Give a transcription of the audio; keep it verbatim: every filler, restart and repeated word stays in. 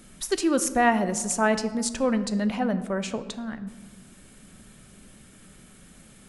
so that he will spare her the society of Miss Torrington and Helen for a short time.